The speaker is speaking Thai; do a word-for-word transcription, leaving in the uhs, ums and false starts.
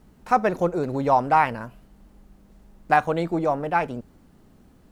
ถ้าเป็นคนอื่นกูยอมได้นะแต่คนนี้กูยอมไม่ได้จริง